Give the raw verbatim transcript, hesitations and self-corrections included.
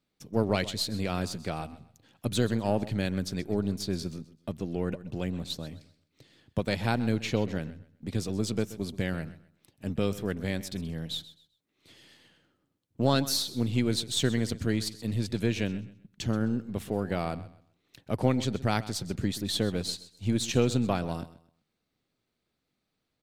were righteous in the eyes of God, observing all the commandments and the ordinances of the, of the Lord blamelessly. But they had no children, because Elizabeth was barren, and both were advanced in years. Once, when he was serving as a priest in his division, turned before God, according to the practice of the priestly service, he was chosen by lot.